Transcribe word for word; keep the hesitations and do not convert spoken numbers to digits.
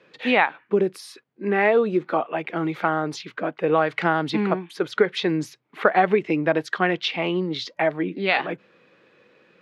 Yeah. But it's now you've got like OnlyFans, you've got the live cams, you've mm. got subscriptions for everything, that it's kind of changed every, yeah. like